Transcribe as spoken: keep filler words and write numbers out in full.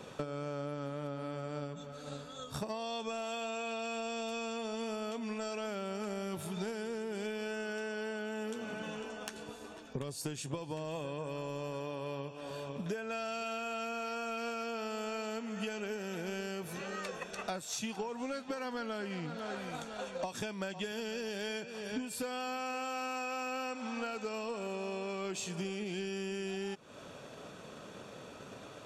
خوابم نرفته راستش بابا دلم گرفت. از چی قربونت برم الهی؟ آخه مگه دوستم نداشتی؟